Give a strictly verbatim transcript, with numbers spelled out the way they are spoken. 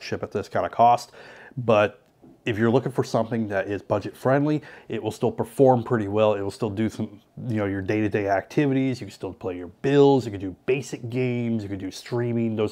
ship at this kind of cost. But if you're looking for something that is budget friendly, it will still perform pretty well. It will still do some, you know, your day-to-day activities. You can still play your bills. You can do basic games. You can do streaming. Those